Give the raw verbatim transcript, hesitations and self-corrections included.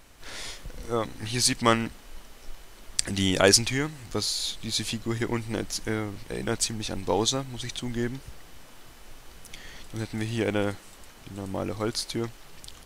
Ja, hier sieht man die Eisentür, was diese Figur hier unten als, äh, erinnert ziemlich an Bowser, muss ich zugeben. Dann hätten wir hier eine die normale Holztür.